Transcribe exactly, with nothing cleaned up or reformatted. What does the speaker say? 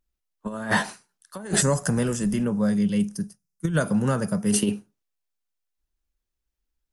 Kahjuks rohkem elusaid linnupoegi ei leitud, küll aga munadega pesi.